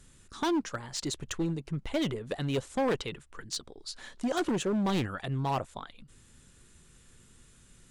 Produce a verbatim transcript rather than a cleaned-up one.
Contrast is between the competitive and the authoritative principles. The others are minor and modifying.